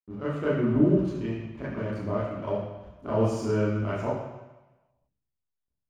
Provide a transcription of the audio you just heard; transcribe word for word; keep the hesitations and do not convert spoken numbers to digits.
öfter gelobt, den kennt man ja zum Beispiel auch aus, ähm, als